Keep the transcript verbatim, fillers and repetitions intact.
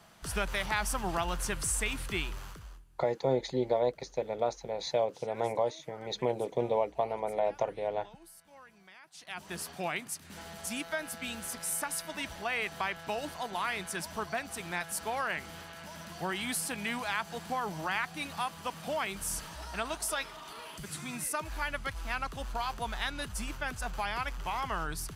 so that they have some relative safety. Ka ei tohiks liiga väikestele lastele seotada mängu asju, mis mõeldu tunduvalt vanemale tarbijale. At this point, defense being successfully played by both alliances, preventing that scoring. We're used to New Apple Core racking up the points, and it looks like between some kind of mechanical problem and the defense of Bionic Bombers,